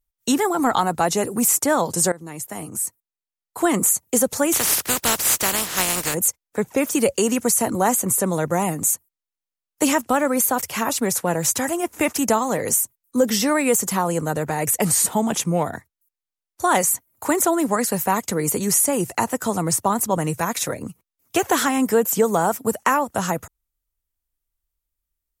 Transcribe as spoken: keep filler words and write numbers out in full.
Even when we're on a budget, we still deserve nice things. Quince is a place to scoop up stunning high-end goods for fifty to eighty percent less than similar brands. They have buttery soft cashmere sweaters starting at fifty dollars, luxurious Italian leather bags, and so much more. Plus, Quince only works with factories that use safe, ethical, and responsible manufacturing. Get the high-end goods you'll love without the high price.